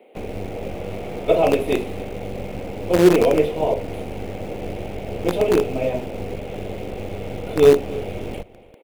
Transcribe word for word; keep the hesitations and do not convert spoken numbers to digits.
ก็ทำเลยสิก็รู้อยู่ว่าไม่ชอบไม่ชอบอยู่ทำไมอ่ะคือ